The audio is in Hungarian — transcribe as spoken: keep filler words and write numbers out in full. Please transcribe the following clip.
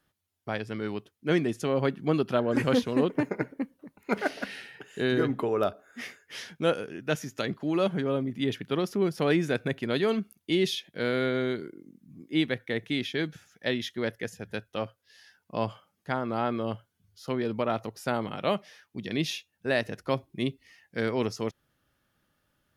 Várj, ez nem ő volt. Na mindegy, szóval, hogy mondott rá valami hasonlót. Gömkóla. Na, das ist ein Cola, hogy valamit ilyesmit oroszul, szóval ízlett neki nagyon, és ö, évekkel később el is következhetett a, a Kánaán a szovjet barátok számára, ugyanis lehetett kapni ö, Oroszország